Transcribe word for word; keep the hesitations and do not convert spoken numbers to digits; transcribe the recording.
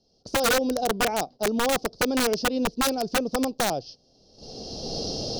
يوم الأربعاء الموافق ثمانية وعشرين اثنين ألفين وثمانية عشر.